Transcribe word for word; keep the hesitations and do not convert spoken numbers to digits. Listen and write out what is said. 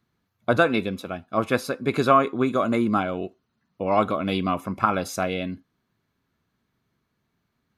I don't need him today. I was just because I we got an email, or I got an email from Palace saying